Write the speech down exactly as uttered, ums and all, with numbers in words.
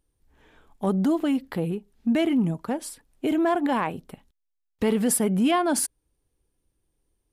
O du vaikai, berniukas ir mergaitė, per visą dieną